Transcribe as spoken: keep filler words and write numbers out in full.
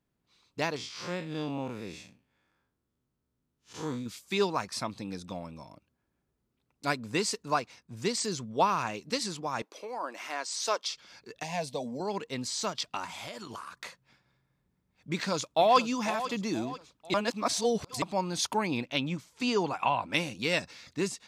That is trivial motivation. Or you feel like something is going on. Like this, like this is why, this is why porn has such, has the world in such a headlock. Because all because you have all, to do is muscle up on the screen and you feel like, oh man, yeah, this,